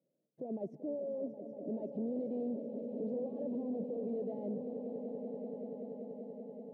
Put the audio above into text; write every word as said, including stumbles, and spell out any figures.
from my schools, in my community. There's a lot of homophobia then.